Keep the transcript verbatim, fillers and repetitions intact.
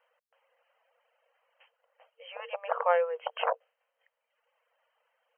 Юрий Михайлович.